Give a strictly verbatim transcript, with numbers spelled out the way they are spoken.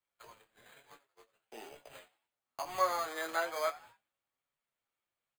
அம்மா நாங்க